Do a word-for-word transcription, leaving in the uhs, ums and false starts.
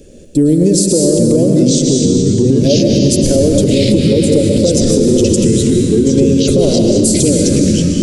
During this storm, Brandon who had his power to make the most unpleasant of issues, remained calm and stern.